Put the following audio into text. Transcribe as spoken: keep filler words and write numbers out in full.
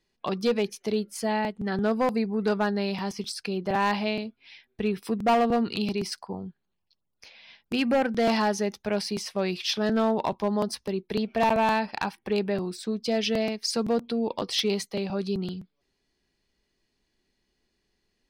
o deväť tridsať na novovybudovanej hasičskej dráhe pri futbalovom ihrisku. Výbor dé há zet prosí svojich členov o pomoc pri prípravách a v priebehu súťaže v sobotu od šiestej hodiny.